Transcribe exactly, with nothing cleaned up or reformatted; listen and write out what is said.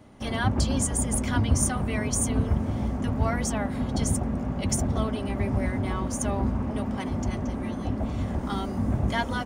You know, Jesus is coming so very soon. The wars are just exploding everywhere now, so no pun intended, really. Um, God loves